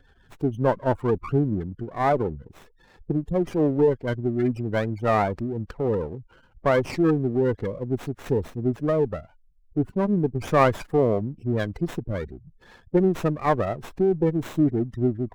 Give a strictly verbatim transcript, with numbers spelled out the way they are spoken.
does not offer a premium to idleness, but it takes all work out of the region of anxiety and toil by assuring the worker of the success of his labour, if not in the precise form he anticipated, then in some other still better suited to his